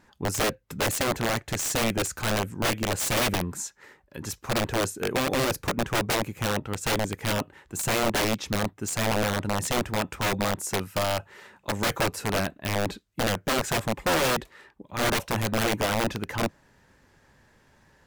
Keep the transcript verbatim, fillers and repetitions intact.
was that they seem to like to see this kind of regular savings just put into a, almost put into a bank account or a savings account the same day each month, the same amount, and they seem to want twelve months of uh, of records for that. And you know, being self-employed, I would often have money going into the company